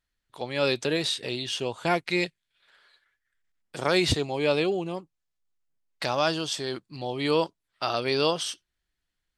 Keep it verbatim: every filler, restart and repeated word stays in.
Comió de tres e hizo jaque. Rey se movió a D uno. Caballo se movió a B dos